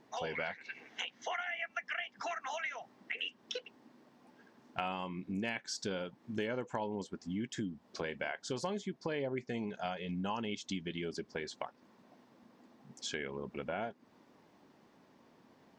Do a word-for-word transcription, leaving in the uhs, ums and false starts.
playback. Hey, for I am the great Cornholio. I need keep it. Um, next, uh, the other problem was with YouTube playback. So as long as you play everything uh, in non H D videos, it plays fine. I'll show you a little bit of that.